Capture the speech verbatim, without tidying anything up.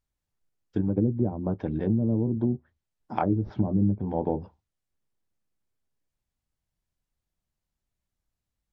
في المجالات دي عامة، لأن أنا برضو عايز أسمع منك الموضوع ده.